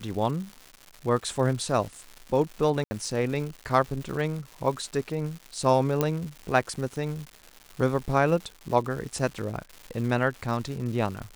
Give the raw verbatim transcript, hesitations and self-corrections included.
one. Works for himself. Boat building and sailing, carpentering, hog sticking, sawmilling, blacksmithing, river pilot, logger, et cetera in Menard County, Indiana.